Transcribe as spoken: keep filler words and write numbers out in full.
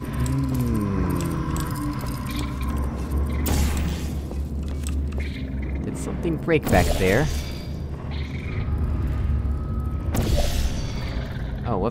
Hmm. Did something break back there?